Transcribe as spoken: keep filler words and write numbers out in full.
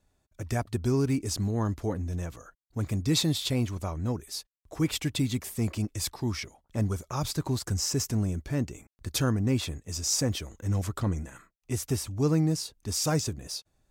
Adaptability is more important than ever. When conditions change without notice, quick strategic thinking is crucial. And with obstacles consistently impending, determination is essential in overcoming them. It's this willingness, decisiveness,